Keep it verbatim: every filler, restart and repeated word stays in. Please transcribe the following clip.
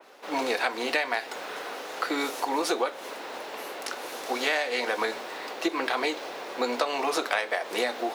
มึงอย่าทำอย่างนี้ได้ไหมคือกูรู้สึกว่ากูแย่เองแหละมึงที่มันทำให้มึงต้องรู้สึกอะไรแบบนี้กู